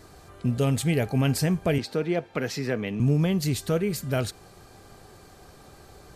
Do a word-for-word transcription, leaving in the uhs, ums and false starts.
Doncs mira, comencem per història precisament, moments històrics dels